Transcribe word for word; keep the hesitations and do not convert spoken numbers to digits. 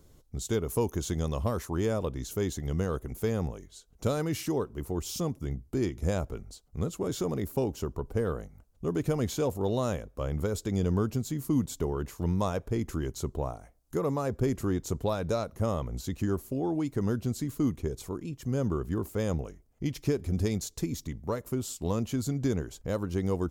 instead of focusing on the harsh realities facing American families. Time is short before something big happens, and that's why so many folks are preparing. They're becoming self-reliant by investing in emergency food storage from My Patriot Supply. Go to my patriot supply dot com and secure four-week emergency food kits for each member of your family. Each kit contains tasty breakfasts, lunches, and dinners, averaging over